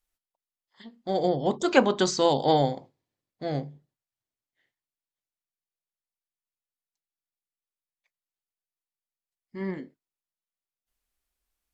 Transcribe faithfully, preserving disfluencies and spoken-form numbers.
어, 어, 어떻게 버텼어? 어, 어, 음,